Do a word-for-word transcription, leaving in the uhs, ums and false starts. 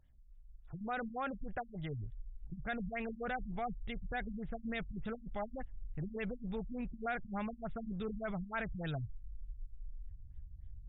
हमर मन पिता गेल जखन बेंगलोरक बस टिकटक विषय में पूछला पर रेलवे बुकिंग क्लर्क हमरा संग दुर्व्यवहार केलक।